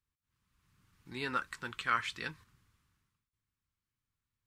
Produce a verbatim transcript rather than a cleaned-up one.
Ní an ac an cearstén.